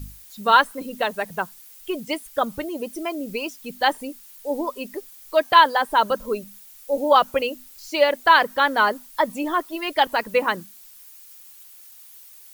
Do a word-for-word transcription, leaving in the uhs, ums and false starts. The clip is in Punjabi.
ਵਿਸ਼ਵਾਸ ਨਹੀਂ ਕਰ ਸਕਦਾ ਕਿ ਜਿਸ ਕੰਪਨੀ ਵਿੱਚ ਮੈਂ ਨਿਵੇਸ਼ ਕੀਤਾ ਸੀ ਉਹ ਇੱਕ ਘੁਟਾਲਾ ਸਾਬਤ ਹੋਈ। ਉਹ ਆਪਣੇ ਸ਼ੇਅਰਧਾਰਕਾਂ ਨਾਲ ਅਜਿਹਾ ਕਿਵੇਂ ਕਰ ਸਕਦੇ ਹਨ?